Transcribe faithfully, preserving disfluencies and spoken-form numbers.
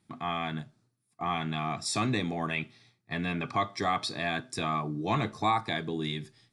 on on uh, Sunday morning, and then the puck drops at uh, one o'clock, I believe,